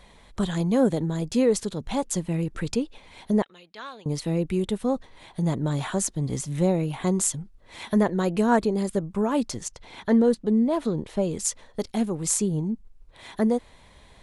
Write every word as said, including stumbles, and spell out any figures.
But I know that my dearest little pets are very pretty, and that my darling is very beautiful, and that my husband is very handsome, and that my guardian has the brightest and most benevolent face that ever was seen, and that